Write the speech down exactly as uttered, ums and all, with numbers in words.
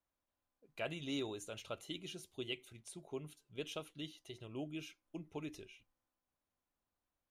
Galileo ist ein strategisches Projekt für die Zukunft, wirtschaftlich, technologisch und politisch.